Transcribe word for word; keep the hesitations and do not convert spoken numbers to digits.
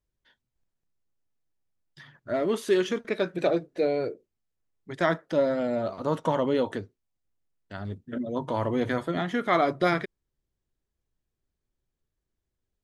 آه، بص، هي شركه كانت بتاعت بتاعت آه، ادوات كهربائيه وكده. يعني بتعمل ادوات كهربائيه كده، فاهم؟ يعني شركه على قدها